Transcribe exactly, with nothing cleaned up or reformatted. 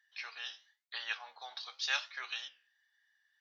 Curie et y rencontre Pierre Curie,